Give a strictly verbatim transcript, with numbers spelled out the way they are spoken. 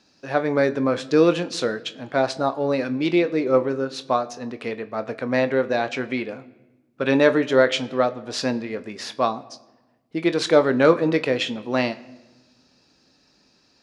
having made the most diligent search, and passed not only immediately over the spots indicated by the commander of the Atrevida, but in every direction throughout the vicinity of these spots, he could discover no indication of land.